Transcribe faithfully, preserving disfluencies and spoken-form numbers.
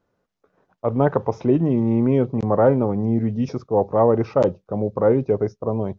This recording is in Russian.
Однако последние не имеют ни морального, ни юридического права решать, кому править этой страной.